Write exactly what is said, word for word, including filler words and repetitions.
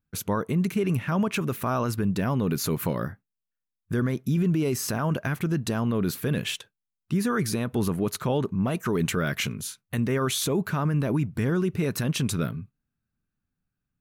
bar indicating how much of the file has been downloaded so far. There may even be a sound after the download is finished. These are examples of what's called micro-interactions, and they are so common that we barely pay attention to them.